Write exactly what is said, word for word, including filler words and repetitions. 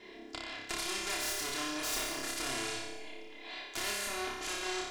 Invested on the second floor. Therefore, the